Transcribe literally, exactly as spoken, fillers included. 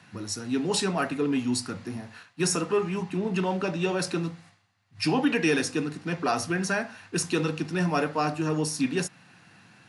बोले सर ये मोस्टली हम आर्टिकल में यूज करते हैं। ये सर्कुलर व्यू क्यों जीनोम का दिया हुआ है, इसके अंदर जो भी डिटेल है, इसके अंदर कितने प्लाज्मिड्स हैं, इसके अंदर कितने हमारे पास जो है वो सीडीएस